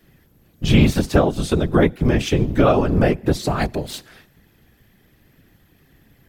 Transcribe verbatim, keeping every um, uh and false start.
Jesus tells us in the Great Commission, go and make disciples.